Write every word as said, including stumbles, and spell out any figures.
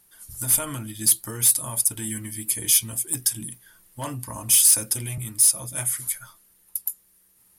The family dispersed after the unification of Italy, one branch settling in South Africa.